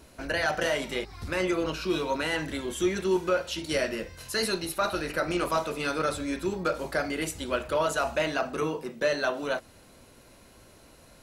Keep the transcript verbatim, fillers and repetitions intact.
Andrea Preite, meglio conosciuto come Andrew su YouTube, ci chiede: sei soddisfatto del cammino fatto fino ad ora su YouTube o cambieresti qualcosa? Bella bro e bella pura.